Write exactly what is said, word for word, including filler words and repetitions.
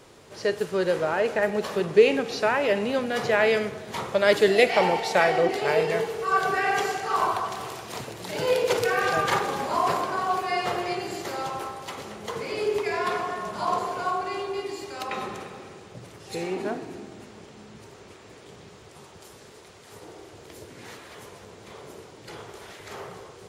Zetten voor de wijk. Hij moet voor het been opzij en niet omdat jij hem vanuit je lichaam opzij wil krijgen. Zeven.